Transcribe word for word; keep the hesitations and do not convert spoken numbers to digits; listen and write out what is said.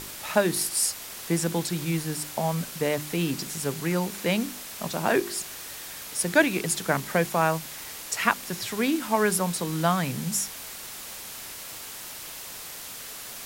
posts visible to users on their feed. This is a real thing, not a hoax. So go to your Instagram profile, tap the three horizontal lines